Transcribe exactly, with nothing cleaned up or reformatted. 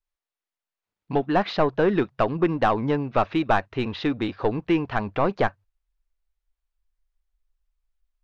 Một lát sau tới lượt tổng binh đạo nhân và phi bạc thiền sư bị Khổng Tiên Thần trói chặt.